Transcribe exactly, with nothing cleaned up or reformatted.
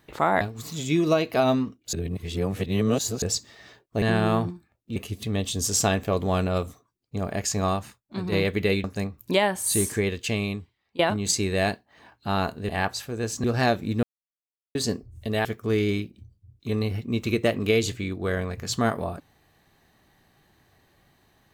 Fire. Did you like, um, because you don't fit into most of this. Like mm-hmm. now, you keep you mentions the Seinfeld one of, you know, Xing off a mm-hmm. day, every day you do something. Yes. So you create a chain. Yeah. And you see that. Uh, the apps for this, you'll have, you know, and and actually you need to get that engaged if you're wearing like a smartwatch.